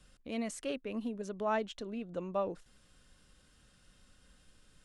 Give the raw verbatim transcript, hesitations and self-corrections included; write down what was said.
In escaping, he was obliged to leave them both.